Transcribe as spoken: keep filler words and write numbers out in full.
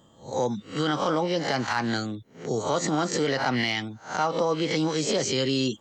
ผมอยู่นครหลวงเวียงจันทร์ฐานหนึ่งผู้ขอสงวนสื่อและตำแหน่งข่าวต่อวิทยุเอเชียเสรี